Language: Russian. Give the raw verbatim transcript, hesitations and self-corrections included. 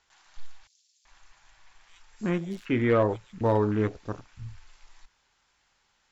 найди сериал бал лектор